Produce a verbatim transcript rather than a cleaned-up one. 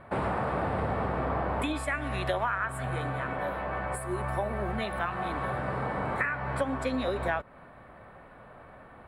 丁香鱼的话，它是远洋的，属于澎湖那方面的，它中间有一条。